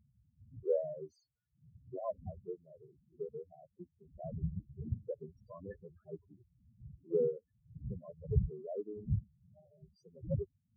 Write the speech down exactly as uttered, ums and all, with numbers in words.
Whereas white hydrometals later have distinct advantages that is sonnet and haiku, where some are better for writing and some are better